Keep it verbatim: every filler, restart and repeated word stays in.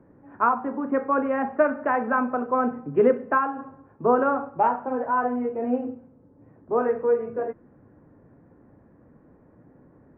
आपसे पूछे पॉलिएस्टर्स का एग्जाम्पल कौन? गिलिप्टाल। बोलो, बात समझ आ रही है कि नहीं? बोले, कोई दिक्कत